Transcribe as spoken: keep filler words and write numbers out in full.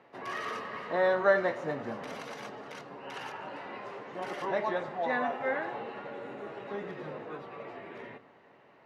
And right next to him, Jennifer. Jennifer, Next, Jennifer. Jennifer. Thank you, Jennifer.